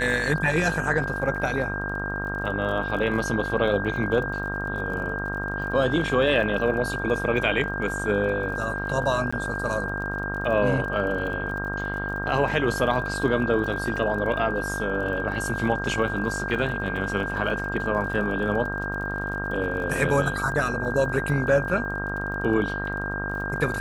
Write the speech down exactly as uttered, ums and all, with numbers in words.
آه، انت ايه اخر حاجه انت اتفرجت عليها؟ انا حاليا مثلا بتفرج على بريكنج باد. هو قديم شويه يعني، يعتبر مصر كلها اتفرجت عليه بس اه ده طبعا مسلسل عظيم. آه، مم. آه، هو حلو الصراحه، قصته جامده وتمثيل طبعا رائع، بس آه، بحس ان في مط شويه في النص كده، يعني مثلا في حلقات كتير طبعا فيها مليانه مط. تحب اقول لك آه، حاجه على موضوع بريكنج باد ده؟ قول. انت